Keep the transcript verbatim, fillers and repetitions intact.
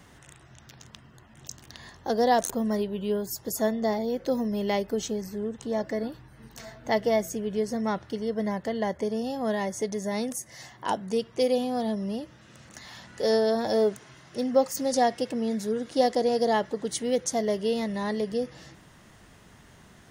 अगर आपको हमारी वीडियोस पसंद आए तो हमें लाइक और शेयर ज़रूर किया करें, ताकि ऐसी वीडियोस हम आपके लिए बनाकर लाते रहें और ऐसे डिज़ाइंस आप देखते रहें। और हमें इनबॉक्स में जाके कमेंट ज़रूर किया करें अगर आपको कुछ भी अच्छा लगे या ना लगे।